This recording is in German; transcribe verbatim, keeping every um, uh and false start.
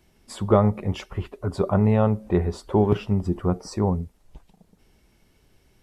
Zugang entspricht also annähernd der historischen Situation.